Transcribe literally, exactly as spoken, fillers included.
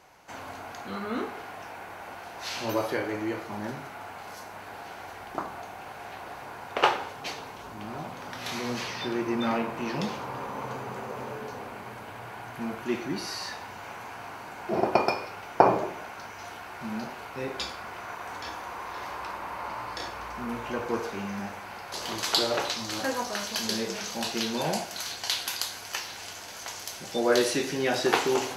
Mmh. On va faire réduire quand même. Voilà. Donc je vais démarrer le pigeon. Donc les cuisses. Voilà. Et donc la poitrine. Donc ça, on va aller tranquillement. Donc on va laisser finir cette sauce